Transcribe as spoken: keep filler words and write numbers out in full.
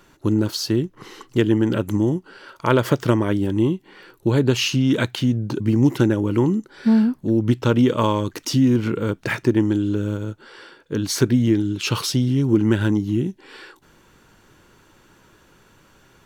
والنفسي يلي منقدمه على فترة معينة، وهذا الشيء أكيد بمتناولهم وبطريقة كتير بتحترم السرية الشخصية والمهنية.